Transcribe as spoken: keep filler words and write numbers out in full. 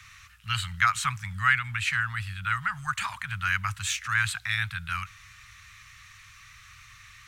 Listen, got something great I'm going to be sharing with you today. Remember, we're talking today about the stress antidote.